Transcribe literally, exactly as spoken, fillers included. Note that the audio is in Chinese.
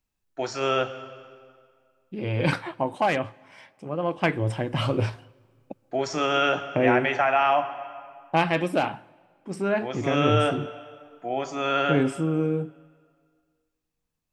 不是，耶，好快哦！怎么那么快给我猜到了？不是，你还没猜到。啊，还不是啊？不是嘞？不是，不是，会是